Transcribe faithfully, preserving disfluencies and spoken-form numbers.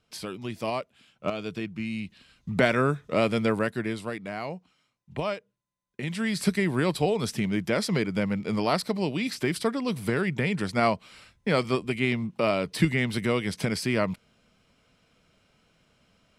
certainly thought uh, that they'd be better uh, than their record is right now. But injuries took a real toll on this team. They decimated them. And in the last couple of weeks, they've started to look very dangerous. Now, you know, the, the game uh, two games ago against Tennessee, I'm